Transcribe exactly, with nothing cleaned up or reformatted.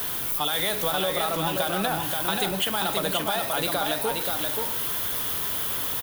అలాగే త్వరలో ప్రారంభం కానున్న అతి ముఖ్యమైన పథకంపై అధికారులకు